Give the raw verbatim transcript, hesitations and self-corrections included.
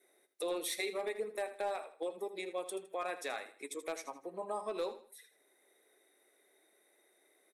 তো সেইভাবে কিন্তু একটা বন্ধু নির্বাচন করা যায়, কিছুটা সম্পূর্ণ না হলেও